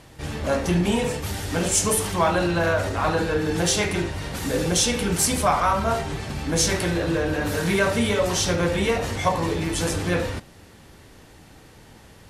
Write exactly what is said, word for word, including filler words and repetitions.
التلميذ ما نجمش نسقطوا على على المشاكل المشاكل بصفه عامه، المشاكل الرياضيه والشبابيه بحكم اللي بجاز الباب